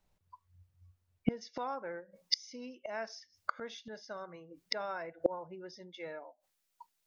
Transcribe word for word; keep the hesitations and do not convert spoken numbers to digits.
His father, C. S. Krishnasamy, died while he was in jail.